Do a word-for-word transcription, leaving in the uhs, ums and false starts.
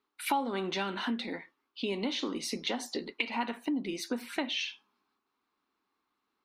Following John Hunter, he initially suggested it had affinities with fish.